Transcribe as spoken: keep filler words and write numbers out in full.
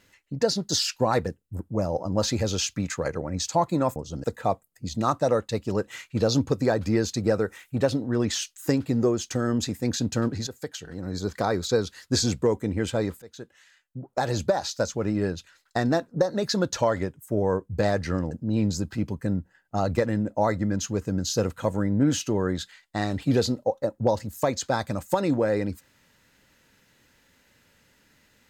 He doesn't describe it well unless he has a speechwriter. When he's talking off the cuff, he's not that articulate. He doesn't put the ideas together. He doesn't really think in those terms. He thinks in terms, he's a fixer. You know, he's this guy who says, this is broken, here's how you fix it. At his best, that's what he is. And that, that makes him a target for bad journalism. It means that people can uh, get in arguments with him instead of covering news stories. And he doesn't, while he fights back in a funny way, and he